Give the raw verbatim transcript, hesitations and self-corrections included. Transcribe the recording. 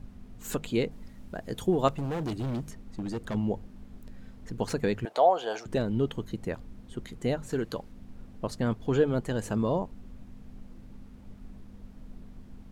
fuck yeah, bah, elle trouve rapidement des limites si vous êtes comme moi. C'est pour ça qu'avec le temps, j'ai ajouté un autre critère. Ce critère, c'est le temps. Lorsqu'un projet m'intéresse à mort,